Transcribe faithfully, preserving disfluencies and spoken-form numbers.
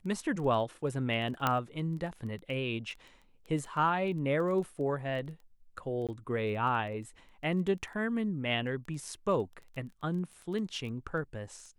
Mister Dwelf was a man of indefinite age. His high, narrow forehead, cold gray eyes, and determined manner bespoke an unflinching purpose.